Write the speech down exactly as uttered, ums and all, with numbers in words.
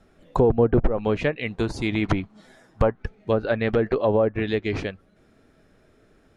Como to promotion into Serie B, but was unable to avoid relegation.